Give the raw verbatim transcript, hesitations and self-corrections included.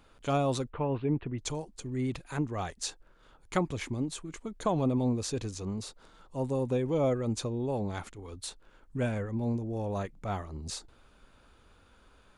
Giles had caused him to be taught to read and write, accomplishments which were common among the citizens, although they were, until long afterwards, rare among the warlike barons.